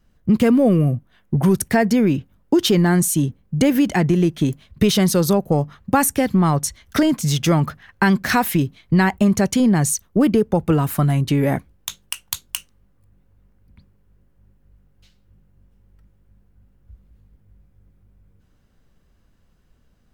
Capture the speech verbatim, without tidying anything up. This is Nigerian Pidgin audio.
Nkem Onwo, Ruth Kadiri, Uche Nancy, David Adeleke, Patience Ozoko, Basket Mouth, Clint the Drunk, and Kafi na entertainers wey dey popular for Nigeria.